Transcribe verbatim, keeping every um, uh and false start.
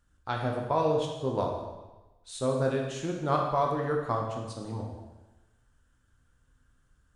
I have abolished the law, so that it should not bother your conscience anymore.